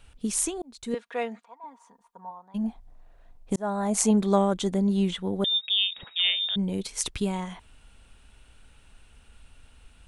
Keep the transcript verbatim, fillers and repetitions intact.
He seemed to have grown thinner since the morning. His eyes seemed larger than usual when he noticed Pierre.